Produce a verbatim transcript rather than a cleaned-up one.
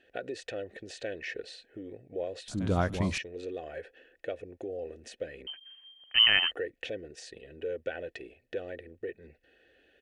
At this time Constantius, who, whilst Diocletian was alive, governed Gaul and Spain. Great clemency and urbanity, died in Britain.